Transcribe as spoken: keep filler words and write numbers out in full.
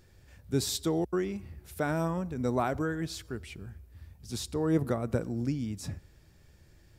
The story found in the library of Scripture is the story of God that leads